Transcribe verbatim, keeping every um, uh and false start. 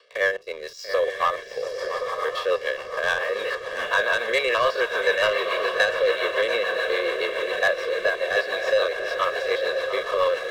parenting is so harmful for children. Uh, and I'm, I'm bringing all sorts of analogies because that's what you're bringing. That's, that, as we said, like this conversation is beautiful.